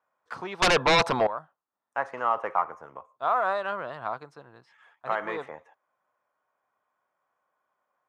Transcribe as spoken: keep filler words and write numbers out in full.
Cleveland at Baltimore. Actually, no, I'll take Hockenson and Baltimore. All right, all right. Hockenson it is. I all right, Mayfield.